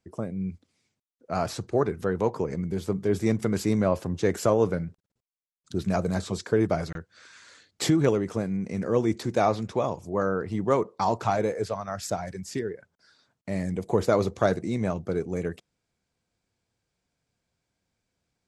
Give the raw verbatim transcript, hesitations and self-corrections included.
Clinton uh, supported very vocally. I mean, there's the, there's the infamous email from Jake Sullivan, who's now the National Security Advisor, to Hillary Clinton in early two thousand twelve, where he wrote, "Al-Qaeda is on our side in Syria." And of course, that was a private email, but it later